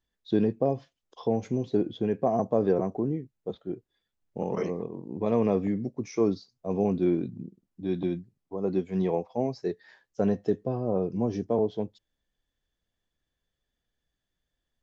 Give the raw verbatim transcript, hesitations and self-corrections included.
ce n'est pas, franchement, ce, ce n'est pas un pas vers l'inconnu, parce que Oui, on, euh, voilà, on a vu beaucoup de choses avant de, de, de- voilà, de venir en France et ça n'était pas, moi, j'ai pas ressenti